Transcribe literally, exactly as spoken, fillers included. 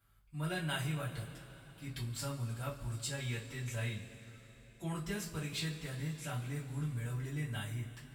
मला नाही वाटत की तुमचा मुलगा पुढच्या इयत्तेत जाईल. कोणत्याच परीक्षेत त्याने चांगले गुण मिळवलेले नाहीत.